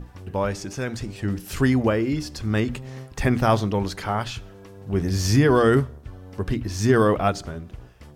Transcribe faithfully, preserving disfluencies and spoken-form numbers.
device. It says I'm going to take you through three ways to make ten thousand dollars cash with zero, repeat, zero ad spend.